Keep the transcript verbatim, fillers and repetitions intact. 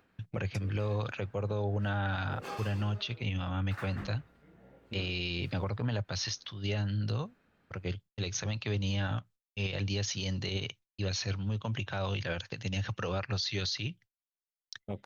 Por ejemplo, recuerdo una, una noche que mi mamá me cuenta, eh, me acuerdo que me la pasé estudiando, porque el, el examen que venía eh, al día siguiente iba a ser muy complicado y la verdad es que tenía que aprobarlo sí o sí. Ok,